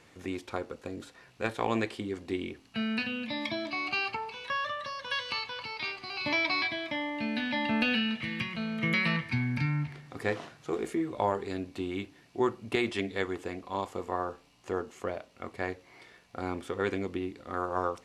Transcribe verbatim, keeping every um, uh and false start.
these type of things. That's all in the key of D. Okay, so if you are in D, we're gauging everything off of our third fret, okay? Um, so everything will be, our, our